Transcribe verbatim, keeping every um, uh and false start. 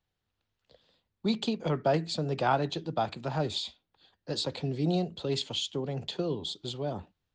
We keep our bikes in the garage at the back of the house. It's a convenient place for storing tools as well.